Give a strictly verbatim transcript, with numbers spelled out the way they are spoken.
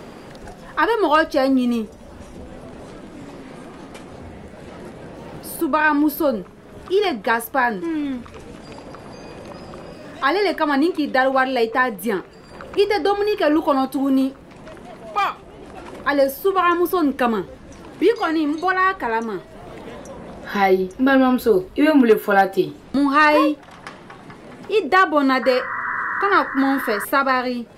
abe mo che nyini Subara Muson il est Gaspard hmm. Allez le kamani ki darwar la ita dian ite Dominique lu kono tuguni ba ale Subara Muson kama bi koni mbola kalama hay mbamamso ibe mule folate mu hay i dabona de kana kuma fe sabari